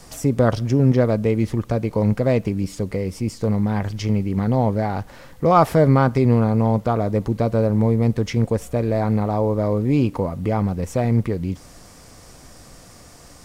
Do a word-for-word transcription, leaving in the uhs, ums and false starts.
sì, per giungere a dei risultati concreti, visto che esistono margini di manovra. Lo ha affermato in una nota la deputata del Movimento cinque Stelle Anna Laura Orrico. Abbiamo ad esempio di